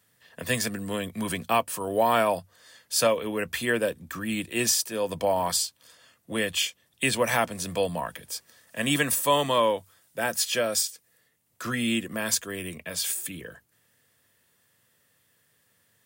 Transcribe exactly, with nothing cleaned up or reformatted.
and things have been moving, moving up for a while. So it would appear that greed is still the boss, which is what happens in bull markets. And even FOMO, that's just greed masquerading as fear.